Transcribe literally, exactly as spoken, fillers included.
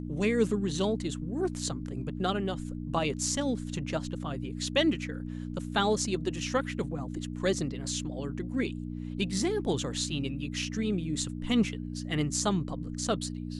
where the result is worth something but not enough by itself to justify the expenditure, the fallacy of the destruction of wealth is present in a smaller degree. Examples are seen in the extreme use of pensions and in some public subsidies.